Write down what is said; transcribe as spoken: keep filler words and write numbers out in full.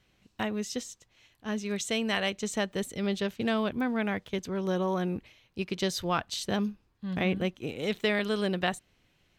I was just, as you were saying that, I just had this image of, you know, remember when our kids were little and you could just watch them, mm-hmm. right? Like if they're a little in a best,